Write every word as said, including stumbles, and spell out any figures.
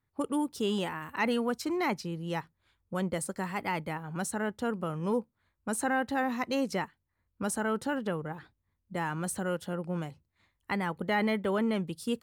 huɗu ke yi a arewacin Najeriya, wanda suka haɗa da masarautar Borno, masarautar Haɗeja, masarautar Daura da masarautar Gumel. Ana gudanar da wannan biki